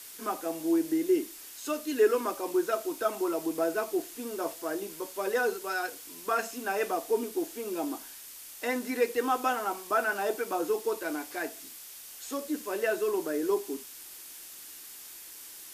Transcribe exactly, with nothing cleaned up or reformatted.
makambo ebele soki lelo makambo eza kotambola boye baza kofinga fali fali basi na ye bakomi kofingama indirectement bana na bana na ye pe bazokota na kati soki fali azoloba eloko